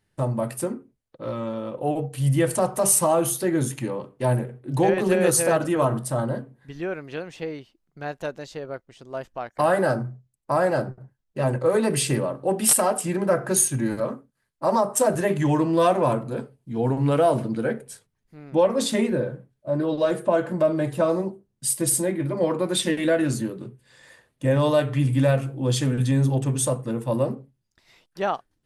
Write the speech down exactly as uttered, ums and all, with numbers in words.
Tam baktım. Ee, o P D F'te hatta sağ üstte gözüküyor. Yani Evet Google'ın evet evet. gösterdiği var bir tane. Biliyorum canım, şey Meltem'den şeye bakmıştım, Life Park'a. Aynen. Aynen. Yani öyle bir şey var. O bir saat yirmi dakika sürüyor. Ama hatta direkt yorumlar vardı. Yorumları aldım direkt. Bu Hmm. arada şeydi. Hani o Life Park'ın ben mekanın sitesine girdim. Orada da şeyler yazıyordu. Genel olarak bilgiler, ulaşabileceğiniz otobüs hatları falan. Ya